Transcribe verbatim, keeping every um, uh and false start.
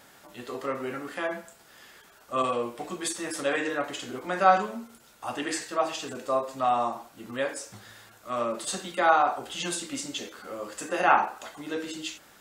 Je to opravdu jednoduché. Pokud byste něco nevěděli, napište do komentářů. A teď bych se chtěl vás ještě zeptat na jednu věc. Co se týká obtížnosti písniček. Chcete hrát takovýhle písničky?